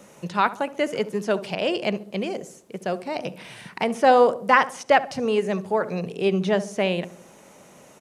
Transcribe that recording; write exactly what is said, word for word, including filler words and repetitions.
talk like this, it's, it's okay, and it is, it's okay. And so that step to me is important in just saying,